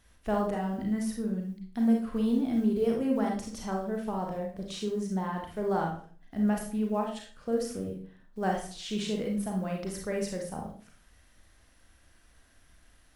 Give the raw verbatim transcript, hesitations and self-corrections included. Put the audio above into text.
fell down in a swoon. And the queen immediately went to tell her father that she was mad for love, and must be watched closely, lest she should in some way disgrace herself.